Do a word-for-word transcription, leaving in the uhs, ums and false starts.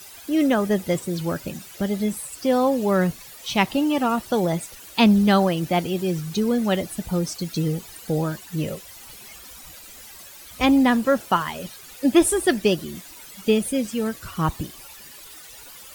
you know that this is working, but it is still worth checking it off the list and knowing that it is doing what it's supposed to do for you. And number five, this is a biggie. This is your copy.